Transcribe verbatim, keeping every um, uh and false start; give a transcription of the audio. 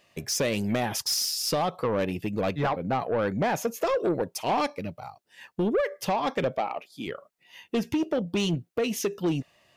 like saying masks suck or anything like yep. that, and not wearing masks. That's not what we're talking about. What we're talking about here is people being basically